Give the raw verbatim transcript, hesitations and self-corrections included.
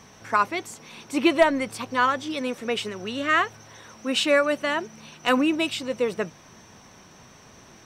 profits, to give them the technology and the information that we have. We share it with them, and we make sure that there's the